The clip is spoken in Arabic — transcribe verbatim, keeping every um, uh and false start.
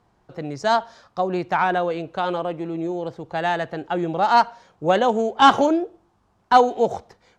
النساء قوله تعالى: وإن كان رجل يورث كلالة أو امرأة وله أخ أو أخت